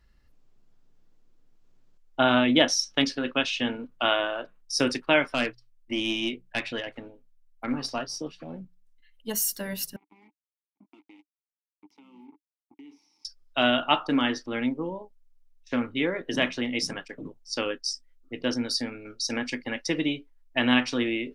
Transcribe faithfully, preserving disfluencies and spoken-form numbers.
Uh, yes, thanks for the question. Uh, so to clarify, the actually I can. Are my slides still showing? Yes, they're still. Uh, optimized learning rule shown here is actually an asymmetric rule. So it's it doesn't assume symmetric connectivity, and actually